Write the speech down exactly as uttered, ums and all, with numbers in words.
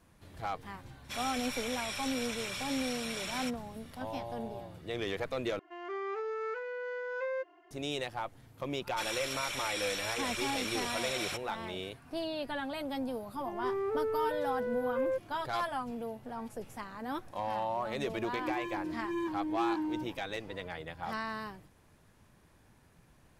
ครับค่ะก็ในศูนย์เราก็มีอยู่ต้นนึงอยู่ด้านโน้นก็แค่ต้นเดียวยังเหลืออยู่แค่ต้นเดียวที่นี่นะครับเขามีการเล่นมากมายเลยนะฮะอย่างที่เห็นอยู่เขาเล่นกันอยู่ข้างหลังนี้ที่กำลังเล่นกันอยู่เขาบอกว่ามังกรหลอดบวงก็ก็ลองดูลองศึกษาเนาะอ๋องั้นเดี๋ยวไปดูใกล้ๆกันครับว่าวิธีการเล่นเป็นยังไงนะครับ